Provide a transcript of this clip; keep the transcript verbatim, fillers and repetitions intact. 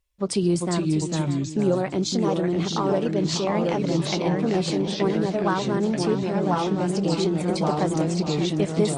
to use them. Mueller and Schneiderman have already been sharing evidence and information with one another while running two parallel investigations into the president. If this